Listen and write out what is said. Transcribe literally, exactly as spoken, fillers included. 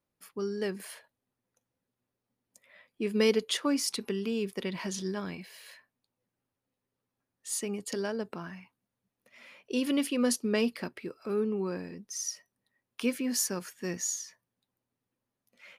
will live. You've made a choice to believe that it has life. Sing it a lullaby. Even if you must make up your own words, give yourself this.